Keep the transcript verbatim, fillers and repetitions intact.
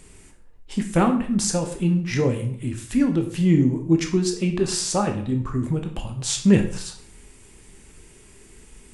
He found himself enjoying a field of view which was a decided improvement upon Smith's.